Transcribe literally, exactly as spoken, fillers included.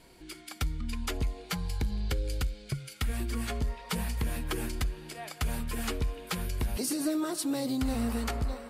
This is a match made in heaven.